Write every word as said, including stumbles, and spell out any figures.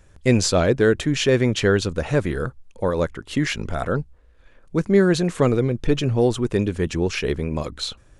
Inside, there are two shaving chairs of the heavier, or electrocution pattern, with mirrors in front of them and pigeonholes with individual shaving mugs.